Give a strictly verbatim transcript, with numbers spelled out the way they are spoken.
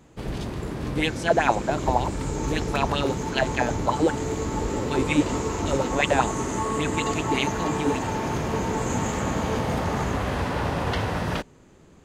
Việc ra đảo đã khó, việc vào bờ lại càng khó hơn. Bởi vì ở ngoài đảo, điều kiện kinh tế không như